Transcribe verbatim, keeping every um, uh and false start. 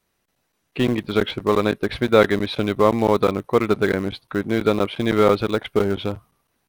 Kingituseks võib olla näiteks midagi, mis on juba ammu oodanud kordategemist, kuid nüüd annab sünnipäev selleks põhjuse.